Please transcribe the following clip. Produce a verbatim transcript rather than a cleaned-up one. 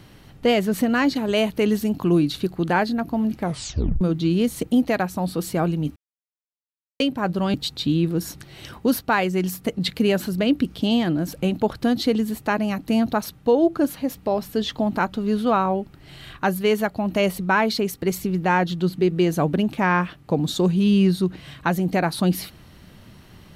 Désio, os sinais de alerta, eles incluem dificuldade na comunicação, como eu disse, interação social limitada, tem padrões auditivos. Os pais eles, de crianças bem pequenas, é importante eles estarem atentos às poucas respostas de contato visual. Às vezes acontece baixa expressividade dos bebês ao brincar, como o sorriso, as interações